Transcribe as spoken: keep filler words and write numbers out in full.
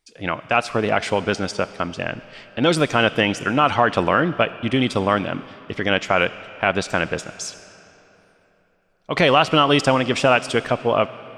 You know, that's where the actual business stuff comes in. And those are the kind of things that are not hard to learn, but you do need to learn them if you're going to try to have this kind of business. Okay, last but not least, I want to give shout outs to a couple of